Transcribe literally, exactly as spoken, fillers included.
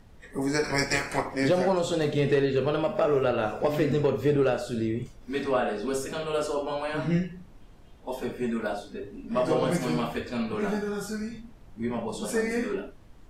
Vous êtes moins j'aime qu'on sonne qui est intelligent. Pendant ma parole là là, on fait n'importe vingt dollars sur lui. Mets-toi à l'aise. Ouais, cinquante dollars sur bon moyen. On fait vingt dollars sur lui. Ma bonne moi m'a fait trente dollars. vingt dollars sur lui. Oui, ma bonne soixante dollars.